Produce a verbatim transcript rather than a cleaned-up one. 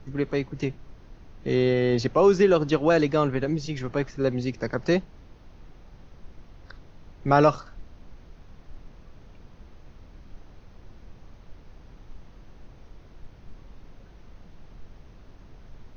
Ils voulaient pas écouter. Et j'ai pas osé leur dire ouais les gars enlevez la musique, je veux pas écouter de la musique, t'as capté? Mais alors...